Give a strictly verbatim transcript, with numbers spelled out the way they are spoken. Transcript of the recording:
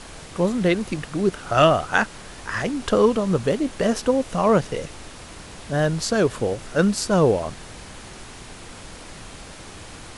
It wasn't anything to do with her. I'm told on the very best authority. And so forth, and so on.